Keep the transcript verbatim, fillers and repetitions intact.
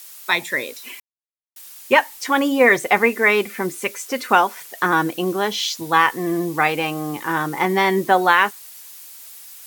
by trade. Yep, twenty years, every grade from sixth to twelfth, um, English, Latin, writing, um, and then the last